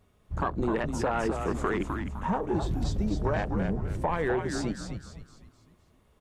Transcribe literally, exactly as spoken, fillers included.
company that size for free. How does Steve Rattner fire the C E O?